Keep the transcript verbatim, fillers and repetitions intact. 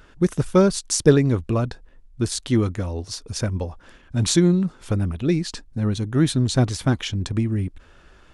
With the first spilling of blood, the skua gulls assemble, and soon, for them at least, there is a gruesome satisfaction to be reaped.